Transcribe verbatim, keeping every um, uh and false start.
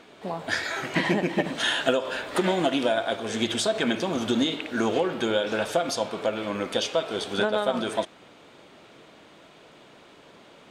Ouais. Alors, comment on arrive à, à conjuguer tout ça, puis en même temps, vous donnez le rôle de la, de la femme, ça on peut pas, on ne le cache pas, que vous êtes non, la non, femme non. de François.